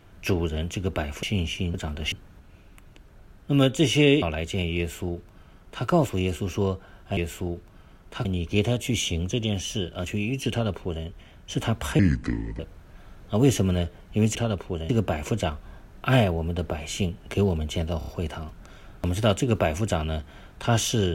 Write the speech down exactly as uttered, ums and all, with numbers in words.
主人这个百夫信心长的心。那么这些要来见耶稣，他告诉耶稣说，耶稣他你给他去行这件事啊，去医治他的仆人，是他配得的啊。为什么呢？因为他的仆人这个百夫长爱我们的百姓，给我们建造会堂。我们知道这个百夫长呢，他是